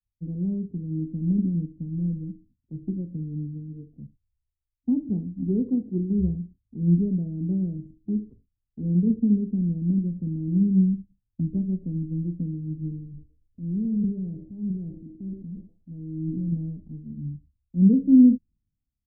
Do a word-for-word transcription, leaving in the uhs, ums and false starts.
angalau kilomita moja nukta moja kufika kwenye mzunguko. Hapa geuka kulia, uingie barabara ya Spook, uendeshe mita mia moja themanini mpaka kwa mzunguko mwingine. Hiyo ndio ya kwanza ya kutoka na uingie nayo Avenue. Endesha